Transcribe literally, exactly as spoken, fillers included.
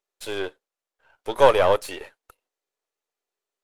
是不够了解。